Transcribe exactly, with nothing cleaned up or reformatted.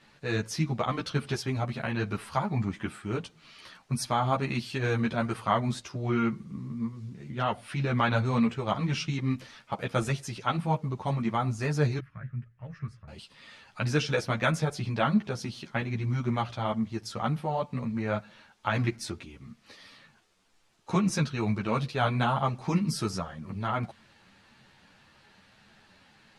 äh, Zielgruppe anbetrifft. Deswegen habe ich eine Befragung durchgeführt. Und zwar habe ich äh, mit einem Befragungstool ja, viele meiner Hörerinnen und Hörer angeschrieben, habe etwa sechzig Antworten bekommen und die waren sehr, sehr hilfreich und aufschlussreich. An dieser Stelle erstmal ganz herzlichen Dank, dass sich einige die Mühe gemacht haben, hier zu antworten und mir Einblick zu geben. Kundenzentrierung bedeutet ja, nah am Kunden zu sein und nah am